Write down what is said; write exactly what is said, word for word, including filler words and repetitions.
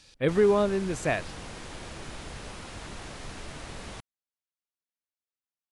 Everyone in the set.